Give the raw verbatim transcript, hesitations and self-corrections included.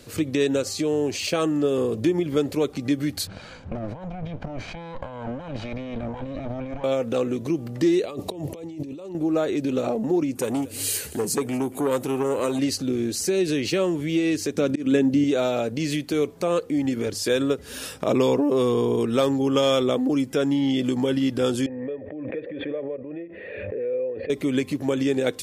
Afrique des Nations, CHAN deux mille vingt-trois qui débute le vendredi prochain en Algérie. Le Mali évoluera dans le groupe D en compagnie de l'Angola et de la Mauritanie. Les aigles locaux entreront en lice le seize janvier, c'est-à-dire lundi à dix-huit heures temps universel. Alors euh, l'Angola, la Mauritanie et le Mali dans une même poule, qu'est-ce que cela va donner? euh, On sait que l'équipe malienne est active.